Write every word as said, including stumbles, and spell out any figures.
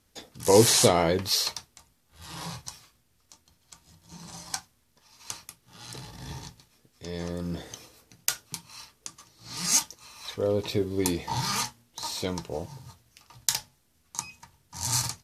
both sides. And it's relatively simple.